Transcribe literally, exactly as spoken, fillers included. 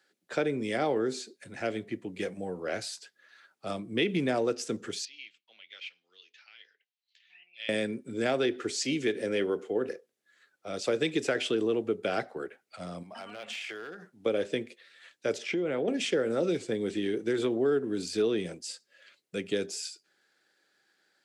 cutting the hours and having people get more rest, um, maybe now lets them perceive, oh my gosh, I'm really tired. And now they perceive it and they report it. Uh, so I think it's actually a little bit backward. Um, I'm not sure, but I think that's true. And I want to share another thing with you. There's a word resilience that gets